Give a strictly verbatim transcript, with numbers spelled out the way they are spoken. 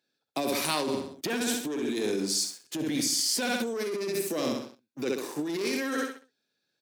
of how desperate it is to be separated from the Creator